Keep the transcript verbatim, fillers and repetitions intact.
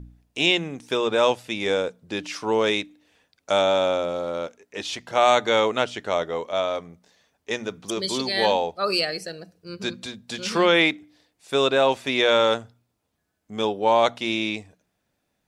in Philadelphia, Detroit, uh, Chicago, not Chicago, um, in the Blue, blue Wall. Oh, yeah, you said mm-hmm. D- D- Detroit, mm-hmm. Philadelphia, Milwaukee,